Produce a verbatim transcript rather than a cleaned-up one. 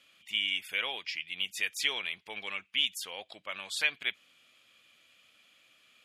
feroci di iniziazione impongono il pizzo, occupano sempre